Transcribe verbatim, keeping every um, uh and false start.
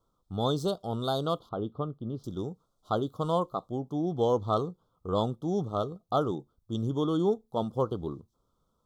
মই যে অনলাইনত শাড়ীখন কিনিছিলোঁ, শাড়ীখনৰ কাপোৰটোও বৰ ভাল, ৰংটোও ভাল আৰু পিন্ধিবলৈও কমফৰ্টেবল।